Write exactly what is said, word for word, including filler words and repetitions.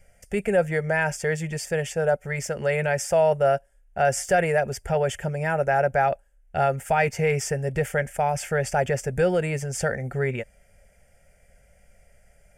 Speaking of your master's, you just finished that up recently, and I saw the uh, study that was published coming out of that about um, phytase and the different phosphorus digestibilities in certain ingredients.